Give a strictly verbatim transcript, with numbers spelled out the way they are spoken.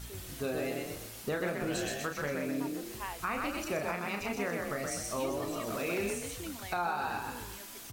good. They're going to boost for trade. I think it's good. I'm anti-Derek Chris always. Uh,